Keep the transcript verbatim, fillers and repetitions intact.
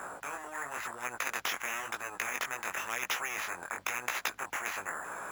Bill Moore was wanted to found an indictment of high treason against the prisoner.